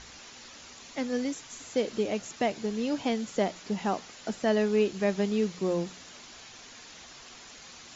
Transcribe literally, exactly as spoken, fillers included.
Analysts said they expect the new handset to help accelerate revenue growth.